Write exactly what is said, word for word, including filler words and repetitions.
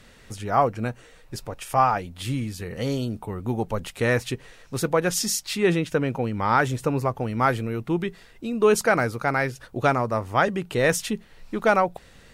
de áudio, né? Spotify, Deezer, Anchor, Google Podcast. Você pode assistir a gente também com imagem. Estamos lá com imagem no YouTube em dois canais. O, canais, o canal da Vibecast e o canal